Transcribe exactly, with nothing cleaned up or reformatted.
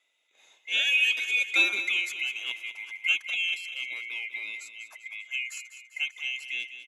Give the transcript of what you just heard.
Podcast.